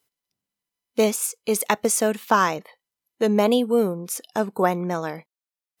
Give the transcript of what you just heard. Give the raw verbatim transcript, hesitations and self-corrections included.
This is Episode five, The Many Wounds of Gwen Miller.